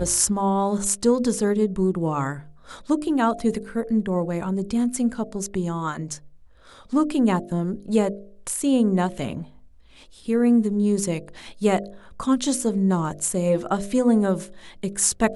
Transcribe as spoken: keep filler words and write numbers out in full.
A small, still deserted boudoir, looking out through the curtained doorway on the dancing couples beyond. Looking at them, yet seeing nothing. Hearing the music, yet conscious of naught save a feeling of expectancy.